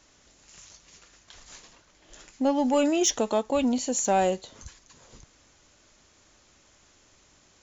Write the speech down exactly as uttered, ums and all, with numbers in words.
голубой мишка какой не сосает